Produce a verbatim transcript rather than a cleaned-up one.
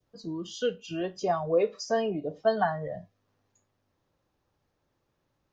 族是指讲维普森语的芬兰人。